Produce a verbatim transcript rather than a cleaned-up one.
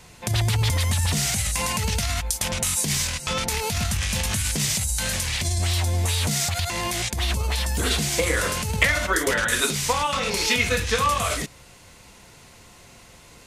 There's hair everywhere. It is falling. She's a dog.